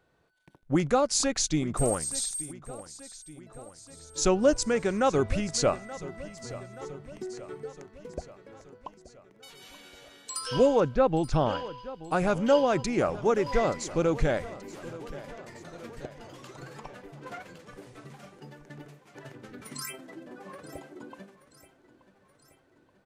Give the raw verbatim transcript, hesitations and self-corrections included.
We got sixteen coins. So let's make another pizza. Roll a double time. I have no idea what it does, but okay.